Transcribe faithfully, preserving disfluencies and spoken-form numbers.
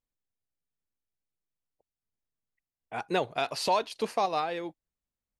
Ah, não, ah, só de tu falar eu